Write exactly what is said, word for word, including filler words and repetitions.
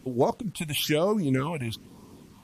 welcome to the show. You know, it is